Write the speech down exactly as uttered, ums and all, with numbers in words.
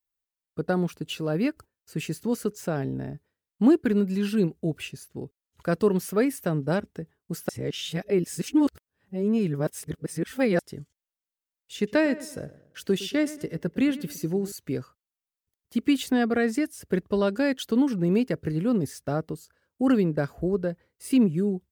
Потому что человек – существо социальное. Мы принадлежим обществу, в котором свои стандарты, считается, что счастье – это прежде всего успех. Типичный образец предполагает, что нужно иметь определенный статус, уровень дохода, семью,